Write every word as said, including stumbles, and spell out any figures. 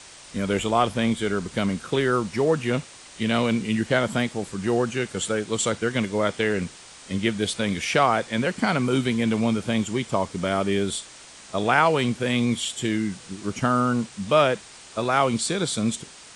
You know, there's a lot of things that are becoming clear. Georgia, you know, and, and you're kind of thankful for Georgia because they it looks like they're going to go out there and, and give this thing a shot. And they're kind of moving into one of the things we talked about is allowing things to return, but allowing citizens to